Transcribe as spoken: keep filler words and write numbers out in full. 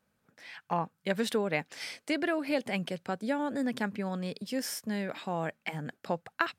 Ja, jag förstår det. Det beror helt enkelt på att jag, Nina Campioni, just nu har en pop-up